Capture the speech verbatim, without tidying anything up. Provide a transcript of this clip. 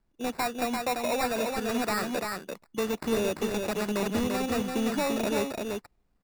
me cayó un poco, bueno, los niños grandes, desde que, desde que me vino y nos dijo el, el,